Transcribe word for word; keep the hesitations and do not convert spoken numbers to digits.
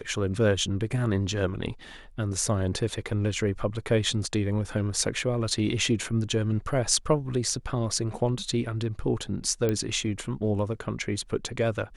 sexual inversion began in Germany, and the scientific and literary publications dealing with homosexuality issued from the German press probably surpass in quantity and importance those issued from all other countries put together.